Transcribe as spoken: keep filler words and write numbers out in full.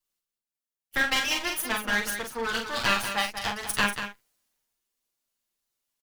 For many of its members, the political aspect of its